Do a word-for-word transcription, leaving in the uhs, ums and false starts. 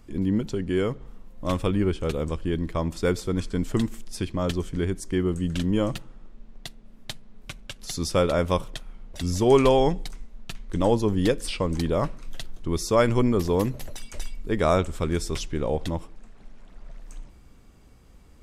in die Mitte gehe, dann verliere ich halt einfach jeden Kampf. Selbst wenn ich den fünfzig mal so viele Hits gebe wie die mir. Das ist halt einfach so low. Genauso wie jetzt schon wieder. Du bist so ein Hundesohn. Egal, du verlierst das Spiel auch noch.